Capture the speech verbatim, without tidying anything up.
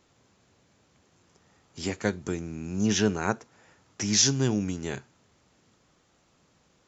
я как бы не женат ты жены у меня